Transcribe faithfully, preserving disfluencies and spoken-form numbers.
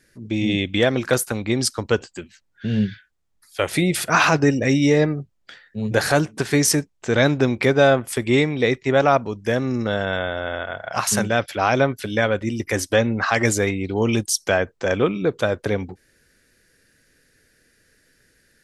بي مم. بيعمل كاستم جيمز كومبetitive. مم. ففي في احد الايام مم. دخلت فيست راندوم كده في جيم، لقيتني بلعب قدام آه، احسن مم. لاعب في العالم في اللعبه دي، اللي كسبان حاجه زي الوولدز بتاعت لول بتاعت ريمبو.